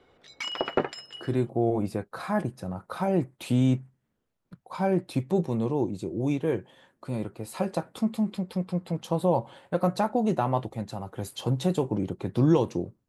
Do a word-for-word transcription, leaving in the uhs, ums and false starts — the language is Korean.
그리고 이제 칼 있잖아. 칼 뒤, 칼 뒷부분으로 이제 오이를 그냥 이렇게 살짝 퉁퉁퉁퉁퉁퉁 쳐서 약간 자국이 남아도 괜찮아. 그래서 전체적으로 이렇게 눌러줘.